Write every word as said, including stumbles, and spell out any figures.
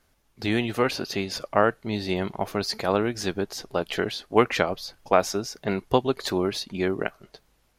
The university's art museum offers gallery exhibits, lectures, workshops, classes, and public tours year-round.